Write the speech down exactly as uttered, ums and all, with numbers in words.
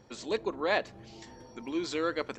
It was liquid red. The blue Zerg up at the